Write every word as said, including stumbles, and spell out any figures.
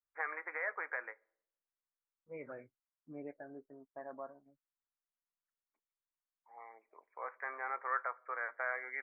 Family से गया कोई पहले? नहीं भाई, मेरे फैमिली से पहला बार है। हाँ तो फर्स्ट टाइम जाना थोड़ा टफ तो रहता है, क्योंकि